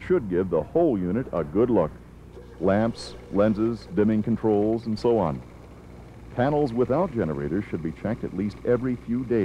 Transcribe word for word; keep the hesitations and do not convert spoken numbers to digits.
should give the whole unit a good look. Lamps, lenses, dimming controls, and so on. Panels without generators should be checked at least every few days.